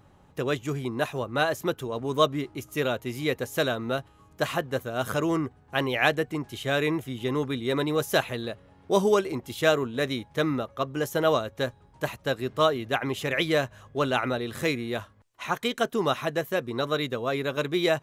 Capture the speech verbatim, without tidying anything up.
توجه نحو ما أسمته أبو ظبي استراتيجية السلام، تحدث آخرون عن إعادة انتشار في جنوب اليمن والساحل، وهو الانتشار الذي تم قبل سنوات تحت غطاء دعم الشرعية والأعمال الخيرية. حقيقة ما حدث بنظر دوائر غربية